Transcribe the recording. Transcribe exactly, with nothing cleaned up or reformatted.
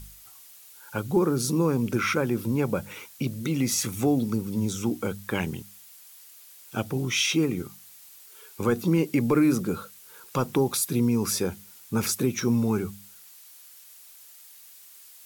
А горы зноем дышали в небо, и бились волны внизу о камень. А по ущелью, во тьме и брызгах, поток стремился навстречу морю.